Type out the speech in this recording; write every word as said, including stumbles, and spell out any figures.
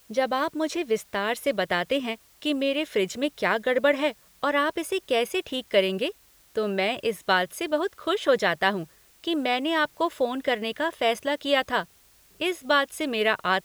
जब आप मुझे विस्तार से बताते हैं कि मेरे फ्रिज में क्या गड़बड़ है और आप इसे कैसे ठीक करेंगे, तो मैं इस बात से बहुत खुश हो जाता हूँ कि मैंने आपको फोन करने का फैसला किया था। इस बात से मेरा